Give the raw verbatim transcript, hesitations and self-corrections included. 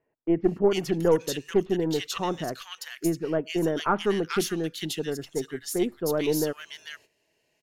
it's important it's to important note to that a kitchen in this context is like in an ashram, the kitchen is considered a sacred space. So I'm in there